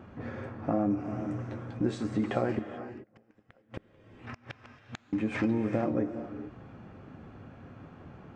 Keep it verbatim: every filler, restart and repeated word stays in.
Um, this is the Tide. Just remove that like